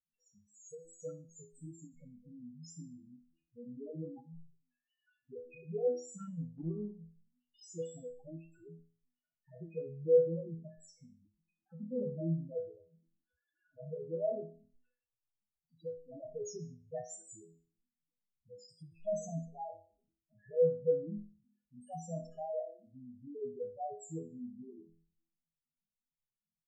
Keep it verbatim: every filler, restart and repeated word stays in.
cette cinq cent cinquante et un disponibles mondialement. Il y a plusieurs symboles qui se sont construits avec un modèle particulier, avec un même modèle. Un modèle, on appelle ça du Bastille. C'est une façon de faire révolue, une façon de faire des villes, de bâtir des villes.